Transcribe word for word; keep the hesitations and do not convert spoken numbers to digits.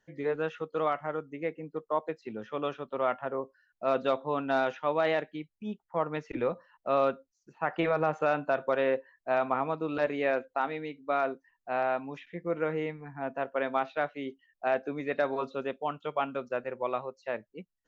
দুই হাজার সতেরো আঠারোর দিকে কিন্তু টপে ছিল, ষোলো সতেরো আঠারো যখন সবাই আর কি পিক ফর্মে ছিল, সাকিব আল হাসান, তারপরে মাহমুদুল্লাহ রিয়াজ, তামিম ইকবাল, মুশফিকুর রহিম, তারপরে মাশরাফি, তুমি যেটা বলছো যে পঞ্চ পাণ্ডব যাদের বলা হচ্ছে আর কি,